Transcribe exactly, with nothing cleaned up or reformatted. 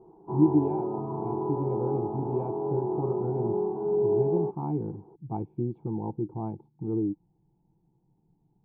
U B S, uh, speaking of earnings, U B S third quarter earnings driven higher by fees from wealthy clients. Really